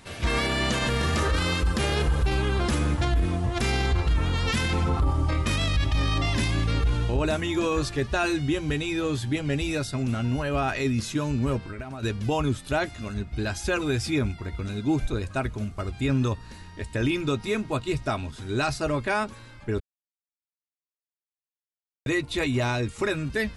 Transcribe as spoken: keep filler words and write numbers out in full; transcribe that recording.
Hola amigos, ¿qué tal? Bienvenidos, bienvenidas a una nueva edición, nuevo programa de Bonus Track, con el placer de siempre, con el gusto de estar compartiendo este lindo tiempo. Aquí estamos, Lázaro acá, pero a la derecha y al frente